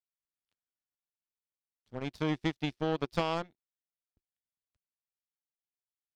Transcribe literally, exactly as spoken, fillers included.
twenty-two fifty-four the time.